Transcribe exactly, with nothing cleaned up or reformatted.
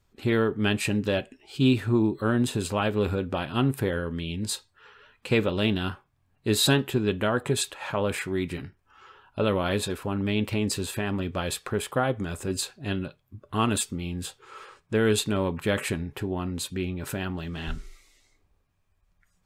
here mentioned that he who earns his livelihood by unfair means, kevalena, is sent to the darkest hellish region. Otherwise, if one maintains his family by prescribed methods and honest means, there is no objection to one's being a family man.